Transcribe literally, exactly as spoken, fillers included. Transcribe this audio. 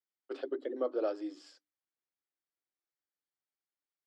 بتحب كريم عبد العزيز.